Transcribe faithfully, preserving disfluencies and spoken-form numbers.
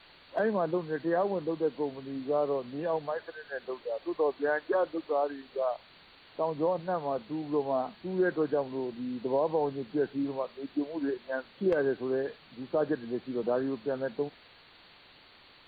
အဲ့မှာလုပ်နေတရားဝင်လုပ်တဲ့ကုမ္ပဏီကတော့မြေအောင်မိုင်းစနစ်နဲ့လုပ်တာသို့တော်ပြန်ကြလုပ်သားတွေကတောင်ကျောနှံ့မှာတူးလို့မှတူးတဲ့အတွက်ကြောင့်လို့ဒီသဘာဝပေါင်းကြီးပြည့်စည်လို့မှမြေကျမှုတွေအများကြီးရတယ်ဆိုတော့ဒီစားချက်တွေရှိတော့ဒါတွေကိုပြန်လဲတုံး